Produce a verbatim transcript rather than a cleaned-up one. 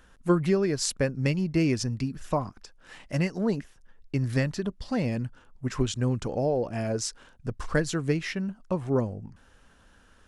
Virgilius spent many days in deep thought, and at length invented a plan which was known to all as the preservation of Rome.